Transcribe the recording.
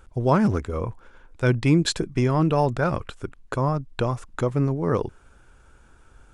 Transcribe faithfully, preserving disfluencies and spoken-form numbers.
A while ago thou deemedst it beyond all doubt that God doth govern the world.